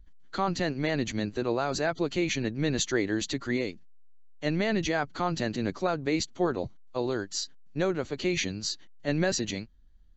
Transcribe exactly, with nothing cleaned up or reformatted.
content management that allows application administrators to create and manage app content in a cloud-based portal, alerts, notifications, and messaging.